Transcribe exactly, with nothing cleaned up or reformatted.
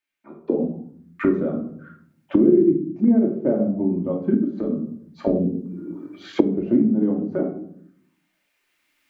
femton procent. Då är det ytterligare femhundratusen som, som försvinner i omsättning.